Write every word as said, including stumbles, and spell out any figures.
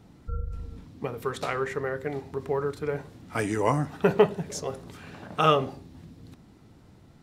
Am I the first Irish-American reporter today? Uh, you are. Excellent. Um,